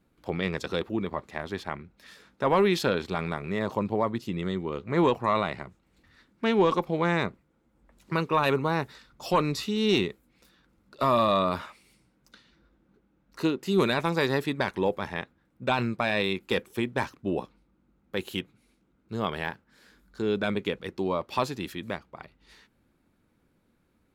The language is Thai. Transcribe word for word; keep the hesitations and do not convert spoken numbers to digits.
ผมเองอาจจะเคยพูดในพอดแคสต์ด้วยซ้ำแต่ว่ารีเสิร์ชหลังๆเนี่ยคนพบว่าวิธีนี้ไม่เวิร์กไม่เวิร์กเพราะอะไรครับไม่เวิร์กก็เพราะว่ามันกลายเป็นว่าคนที่เอ่อคือที่หัวหน้าตั้งใจใช้ฟีดแบ็กลบอะฮะดันไปเก็บฟีดแบ็กบวกไปคิดนึกออกไหมฮะคือดันไปเก็บไอ้ตัว positive feedback ไป